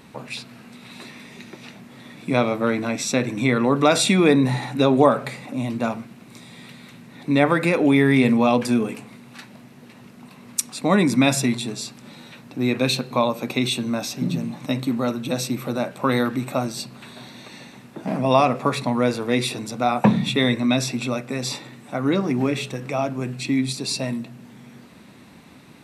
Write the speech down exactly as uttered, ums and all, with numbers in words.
course. You have a very nice setting here. Lord bless you in the work, and um, never get weary in well-doing. This morning's message is to be a bishop qualification message, and thank you, Brother Jesse, for that prayer, because I have a lot of personal reservations about sharing a message like this. I really wish that God would choose to send